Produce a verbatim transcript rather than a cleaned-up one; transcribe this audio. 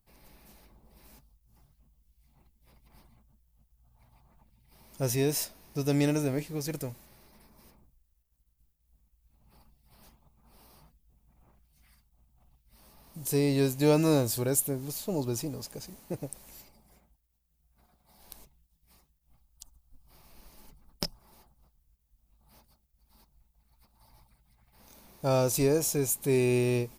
Así es. Tú también eres de México, ¿cierto? Sí, yo, yo ando en el sureste. Pues somos vecinos casi. Así es, este.